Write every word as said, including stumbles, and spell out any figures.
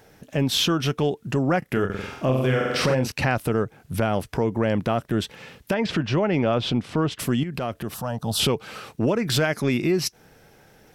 and surgical director of their transcatheter valve program. Doctors, thanks for joining us. And first for you, Doctor Frankel. So what exactly is